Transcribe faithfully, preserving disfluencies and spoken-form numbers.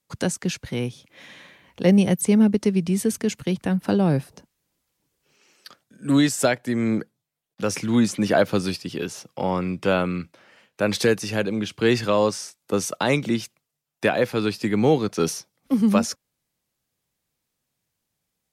das Gespräch. Lenny, erzähl mal bitte, wie dieses Gespräch dann verläuft. Luis sagt ihm, dass Luis nicht eifersüchtig ist. Und ähm, dann stellt sich halt im Gespräch raus, dass eigentlich der eifersüchtige Moritz ist. Mhm. Was